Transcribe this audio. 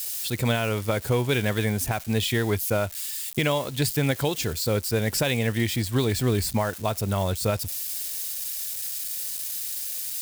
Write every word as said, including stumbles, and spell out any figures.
especially coming out of uh, COVID and everything that's happened this year with, uh, you know, just in the culture. So it's an exciting interview. She's really, really smart, lots of knowledge. So that's a